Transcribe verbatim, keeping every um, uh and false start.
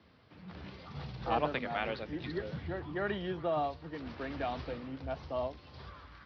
I don't think it matters. I think you, you, you already used the freaking bring down thing. You messed up.